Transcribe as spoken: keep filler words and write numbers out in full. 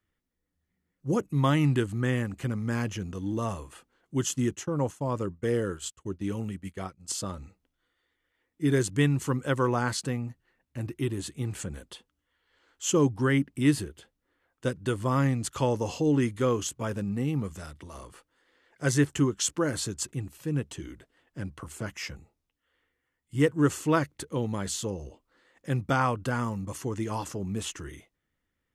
What mind of man can imagine the love which the Eternal Father bears toward the only begotten Son? It has been from everlasting, and it is infinite. So great is it that divines call the Holy Ghost by the name of that love, as if to express its infinitude and perfection. Yet reflect, O my soul, and bow down before the awful mystery.